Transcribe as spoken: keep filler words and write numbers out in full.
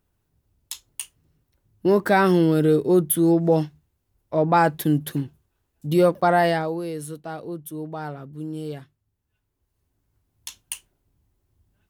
Nwoke ahụ nwere otu ụgbọ ọgba tum tum, diọkpara ya wee zụta otu ụgbọala bunye ya.